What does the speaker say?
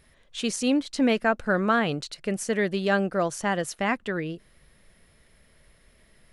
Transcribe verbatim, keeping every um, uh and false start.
She seemed to make up her mind to consider the young girl satisfactory.